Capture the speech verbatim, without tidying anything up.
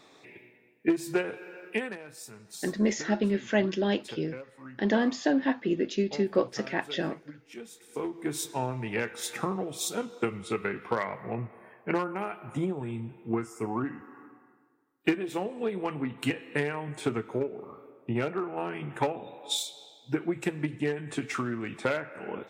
is that, in essence, and miss having a friend like you, and I'm so happy that you two got to catch up. We just focus on the external symptoms of a problem and are not dealing with the root. It is only when we get down to the core, the underlying cause, that we can begin to truly tackle it.